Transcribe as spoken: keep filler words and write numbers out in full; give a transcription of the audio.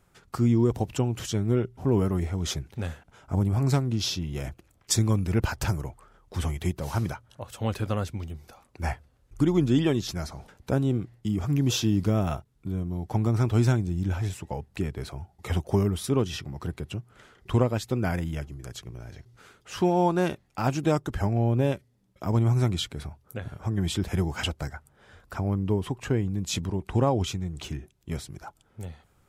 그 이후에 법정 투쟁을 홀로 외로이 해오신 네. 아버님 황상기 씨의 증언들을 바탕으로 구성이 돼 있다고 합니다. 아, 정말 대단하신 분입니다. 네. 그리고 이제 일 년이 지나서 따님 이 황규미 씨가 이제 뭐 건강상 더 이상 이제 일을 하실 수가 없게 돼서 계속 고열로 쓰러지시고 뭐 그랬겠죠. 돌아가시던 날의 이야기입니다. 지금은 아직 수원의 아주대학교 병원에 아버님 황상기 씨께서 네. 황규미 씨를 데리고 가셨다가 강원도 속초에 있는 집으로 돌아오시는 길이었습니다. 네.